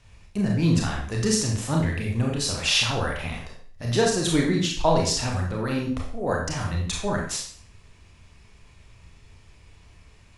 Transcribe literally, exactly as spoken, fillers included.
In the meantime, the distant thunder gave notice of a shower at hand, and just as we reached Polly's tavern, the rain poured down in torrents.